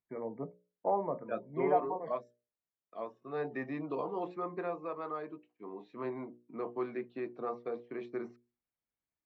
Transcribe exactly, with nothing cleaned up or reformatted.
oldu. Olmadı mı? Ya doğru. As aslında dediğin de o ama Osimhen biraz daha ben ayrı tutuyorum. Osimhen'in Napoli'deki transfer süreçleri